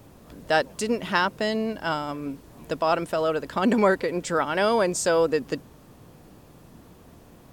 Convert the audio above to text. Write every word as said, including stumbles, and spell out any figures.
That didn't happen. Um, the bottom fell out of the condo market in Toronto, and so the, the